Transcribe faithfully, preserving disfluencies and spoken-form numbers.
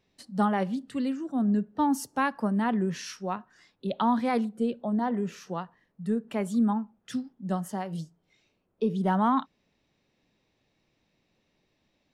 Dans la vie de tous les jours, on ne pense pas qu'on a le choix. Et en réalité, on a le choix de quasiment tout dans sa vie. Évidemment,